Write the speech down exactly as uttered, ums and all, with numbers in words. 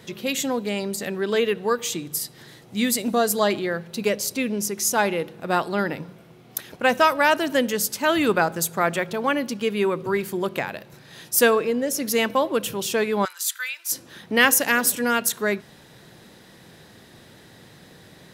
educational games and related worksheets using Buzz Lightyear to get students excited about learning. But I thought rather than just tell you about this project, I wanted to give you a brief look at it. So in this example, which we'll show you on the screens, NASA astronauts Greg